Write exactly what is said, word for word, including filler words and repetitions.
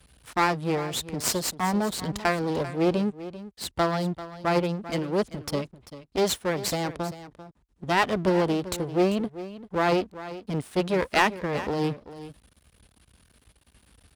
five years consists almost entirely of reading, spelling, writing, and arithmetic is, for example, that ability to read, write, and figure accurately